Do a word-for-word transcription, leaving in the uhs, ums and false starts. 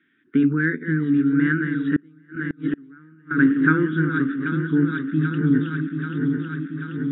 They were in a manner surrounded by thousands of people speaking.